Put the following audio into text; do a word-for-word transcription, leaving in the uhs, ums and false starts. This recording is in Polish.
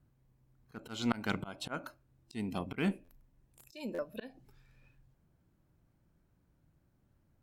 Katarzyna Garbaciak. Dzień dobry. Dzień dobry.